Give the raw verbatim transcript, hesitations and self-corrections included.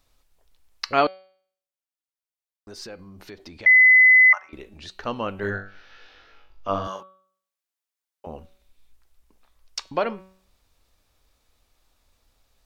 I was the seven fifty count, eat it and just come under. Um, but I'm